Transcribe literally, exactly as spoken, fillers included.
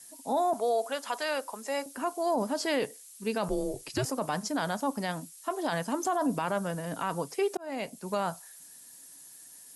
어, 뭐, 그래도 다들 검색하고, 사실, 우리가 뭐, 기자 수가 많지는 않아서, 그냥 사무실 안에서 한 사람이 말하면은, 아, 뭐, 트위터에 누가